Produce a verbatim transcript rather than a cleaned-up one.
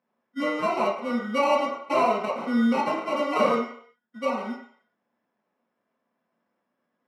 The poet was there to say that he never said a word. Then,